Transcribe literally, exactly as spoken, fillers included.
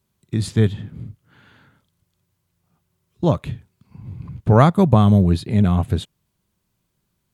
is that, look, Barack Obama was in office